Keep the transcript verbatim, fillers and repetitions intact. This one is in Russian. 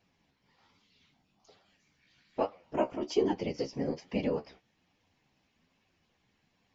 Прокрути на тридцать минут вперед.